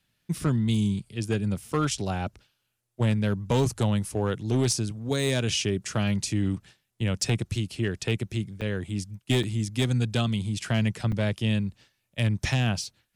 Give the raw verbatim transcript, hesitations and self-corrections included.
for me is that in the first lap, when they're both going for it, Lewis is way out of shape trying to, you know, take a peek here, take a peek there. He's he's given the dummy. He's trying to come back in and pass.